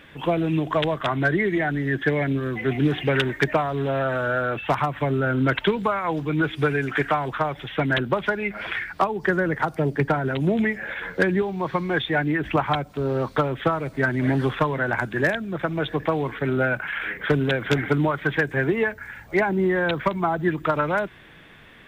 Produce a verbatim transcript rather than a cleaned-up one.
وقال انه واقع مرير، يعني سواء بالنسبه للقطاع الصحافه المكتوبه او بالنسبه للقطاع الخاص السمع البصري او كذلك حتى القطاع العمومي. اليوم ما فماش يعني اصلاحات صارت يعني منذ الثوره لحد الان، ما فماش تطور في في في المؤسسات هذه، يعني فما عديد القرارات